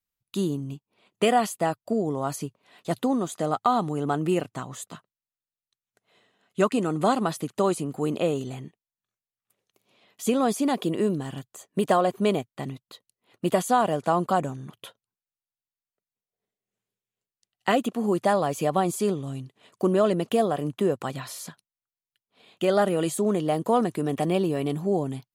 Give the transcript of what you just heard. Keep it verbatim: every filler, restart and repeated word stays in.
kiinni, terästää kuuloasi ja tunnustella aamuilman virtausta. Jokin on varmasti toisin kuin eilen. Silloin sinäkin ymmärrät, mitä olet menettänyt, mitä saarelta on kadonnut. Äiti puhui tällaisia vain silloin, kun me olimme kellarin työpajassa. Kellari oli suunnilleen kolmekymmentäneliöinen huone,